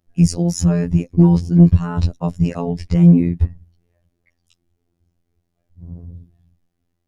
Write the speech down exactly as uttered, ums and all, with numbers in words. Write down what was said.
is also the northern part of the old Danube.